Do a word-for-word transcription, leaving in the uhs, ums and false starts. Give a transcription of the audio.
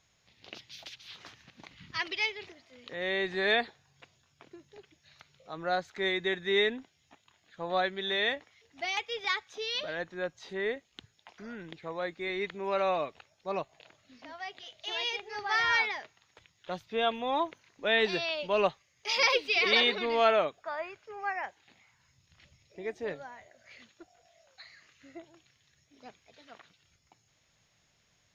এই যে আমরা আজকে ঈদের দিন সবাই মিলে বেড়াতে যাচ্ছি বেড়াতে যাচ্ছি হুম সবাইকে ঈদ মুবারক বলো সবাইকে ঈদ মুবারক তাসফিয়া আম্মু এই যে বলো ঈদ মুবারক ঈদ মুবারক ঠিক আছে